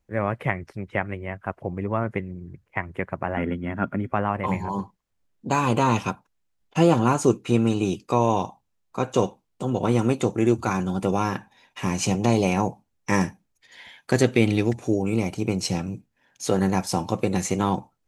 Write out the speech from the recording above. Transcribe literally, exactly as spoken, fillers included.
เรียกว่าแข่งชิงแชมป์อะไรเงี้ยครับผมไม่รู้ว่ามันเป็นแข่งเกี่ยวกับอะไรอะไรเงี้ยครับอันนี้พอเล่าได้อ๋อไหมครับได้ได้ครับถ้าอย่างล่าสุดพรีเมียร์ลีกก็ก็จบต้องบอกว่ายังไม่จบฤดูกาลเนาะแต่ว่าหาแชมป์ได้แล้วอ่ะก็จะเป็นลิเวอร์พูลนี่แหละที่เป็นแชมป์ส่วนอันดับสองก็เป็นอาร์เซนอล